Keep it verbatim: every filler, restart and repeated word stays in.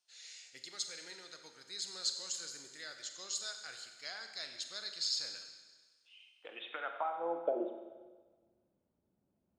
Εκεί μας περιμένει ο ανταποκριτής μας Κώστας Δημητριάδης. Κώστα, αρχικά καλησπέρα και σε σένα. Καλησπέρα Πάνο, καλησπέρα.